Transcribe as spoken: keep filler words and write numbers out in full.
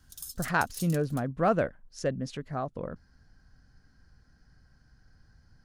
"Perhaps he knows my brother," said Mister Calthorpe.